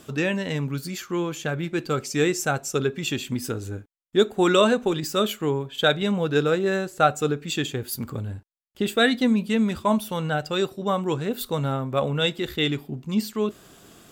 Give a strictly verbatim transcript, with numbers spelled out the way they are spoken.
مدرن امروزیش رو شبیه به تاکسی‌های صد سال پیشش میسازه. یا کلاه پلیساش رو شبیه مدل‌های صد سال پیشش حفظ میکنه. کشوری که میگه میخوام سنت‌های خوبم رو حفظ کنم و اونایی که خیلی خوب نیست رو